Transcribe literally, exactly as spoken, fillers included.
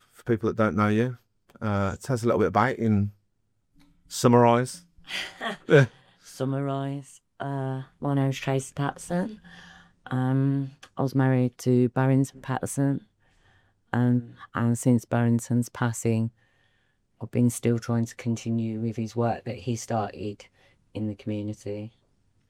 for people that don't know you. Uh, tell us a little bit about it in summarise. Summarise. Uh, my name is Tracy Patterson. Um, I was married to Barrington Patterson, um, and since Barrington's passing, I've been still trying to continue with his work that he started in the community.